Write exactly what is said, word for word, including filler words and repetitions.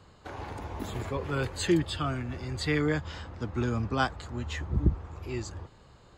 So we've got the two-tone interior, the blue and black, which is